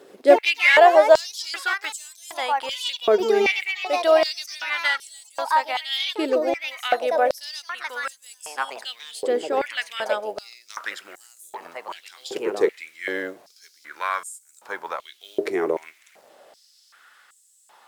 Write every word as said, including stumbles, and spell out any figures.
जबकि ग्यारह हजार छह सौ पचानवे नए केस रिकॉर्ड हुए हैं। विक्टोरिया के प्रीमियर उसका कहना है कि लोगों को आगे बढ़कर अपनी कोविड वैक्सीन का बूस्टर शॉट लगवाना होगा। protecting you, the people you love, the people that we all count on.